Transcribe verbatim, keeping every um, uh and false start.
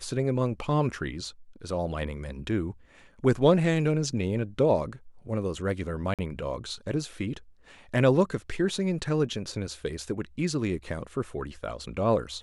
sitting among palm trees, as all mining men do, with one hand on his knee and a dog, one of those regular mining dogs, at his feet, and a look of piercing intelligence in his face that would easily account for forty thousand dollars.